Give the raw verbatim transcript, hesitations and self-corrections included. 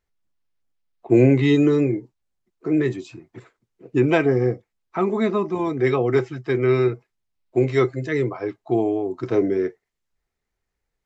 공기는 끝내주지. 옛날에 한국에서도 내가 어렸을 때는 공기가 굉장히 맑고, 그다음에